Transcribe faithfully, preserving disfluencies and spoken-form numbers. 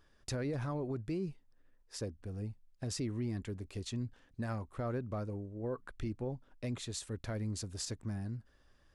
"Tell you how it would be," said Billy, as he re-entered the kitchen, now crowded by the work people, anxious for tidings of the sick man.